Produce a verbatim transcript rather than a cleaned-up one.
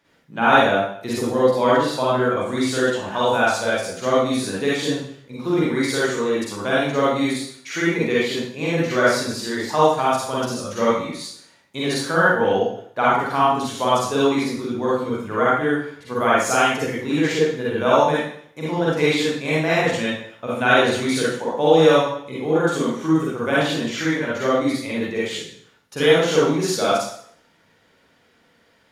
NIDA is the world's largest funder of research on health aspects of drug use and addiction, including research related to preventing drug use, treating addiction, and addressing the serious health consequences of drug use. In his current role, Doctor Compton's responsibilities include working with the director to provide scientific leadership in the development, implementation, and management of NIDA's research portfolio in order to improve the prevention and treatment of drug use and addiction. Today on the show, we discussed